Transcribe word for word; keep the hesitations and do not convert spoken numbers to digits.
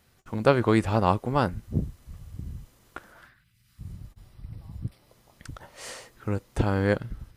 정답이 거의 다 나왔구만. 그렇다면